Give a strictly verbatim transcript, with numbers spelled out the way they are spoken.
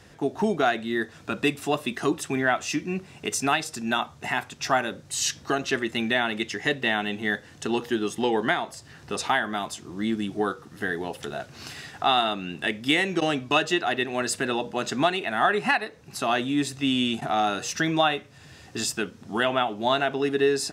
Cool, cool guy gear, but big fluffy coats when you're out shooting. It's nice to not have to try to scrunch everything down and get your head down in here to look through those lower mounts. Those higher mounts really work very well for that. Um, again, going budget, I didn't want to spend a bunch of money, and I already had it, so I used the uh, Streamlight. It's just the rail mount one, I believe it is.